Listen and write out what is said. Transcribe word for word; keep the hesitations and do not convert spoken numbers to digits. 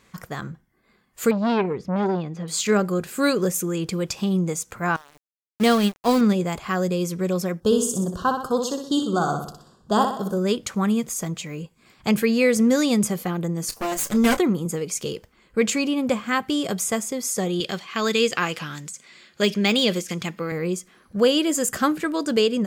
them. For years, millions have struggled fruitlessly to attain this pride, knowing only that Halliday's riddles are based in the pop culture he loved, that of the late twentieth century. And for years, millions have found in this quest another means of escape, retreating into happy, obsessive study of Halliday's icons. Like many of his contemporaries, Wade is as comfortable debating